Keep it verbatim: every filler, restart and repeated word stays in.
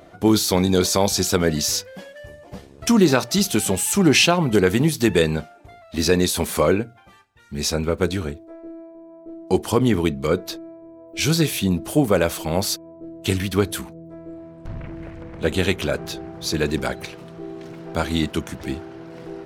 pose son innocence et sa malice. Tous les artistes sont sous le charme de la Vénus d'ébène. Les années sont folles, mais ça ne va pas durer. Au premier bruit de bottes, Joséphine prouve à la France qu'elle lui doit tout. La guerre éclate, c'est la débâcle. Paris est occupé.